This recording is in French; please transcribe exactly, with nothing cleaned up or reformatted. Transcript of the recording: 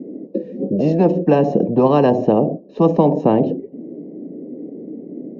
dix-neuf place Dora Lassa, soixante-cinq,